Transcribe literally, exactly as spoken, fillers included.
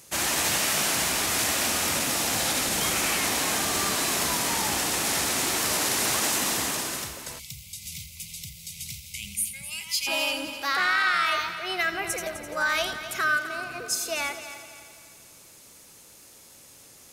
Thanks for watching. Bye. Remember to like, comment, and share.